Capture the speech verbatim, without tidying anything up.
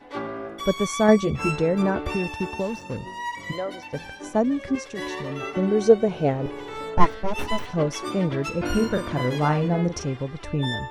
But the sergeant, who dared not peer too closely, noticed a sudden constriction in the fingers of the hand. Back-back-back host fingered a paper cutter lying on the table between them.